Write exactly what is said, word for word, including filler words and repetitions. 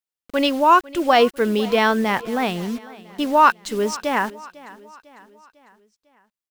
When he walked away from me down that lane, he walked to his death.